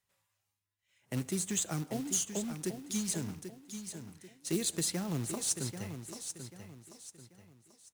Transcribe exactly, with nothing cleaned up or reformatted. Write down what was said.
En het is dus aan ons dus om aan te kiezen. Zeer speciaal een vastentijd.